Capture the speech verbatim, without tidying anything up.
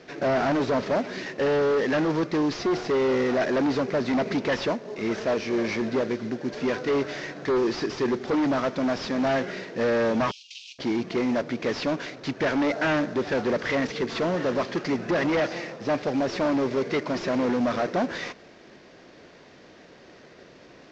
euh, à nos enfants. Euh, la nouveauté aussi, c'est la, la mise en place d'une application, et ça je, je le dis avec beaucoup de fierté, que c'est le premier marathon national euh, Qui, qui est une application qui permet, un, de faire de la préinscription, d'avoir toutes les dernières informations et nouveautés concernant le marathon.